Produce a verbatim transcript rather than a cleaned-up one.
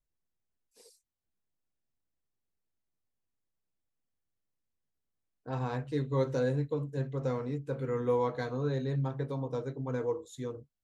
Ajá, es que como tal es el, con- el protagonista, pero lo bacano de él es más que todo mostrarte como la evolución.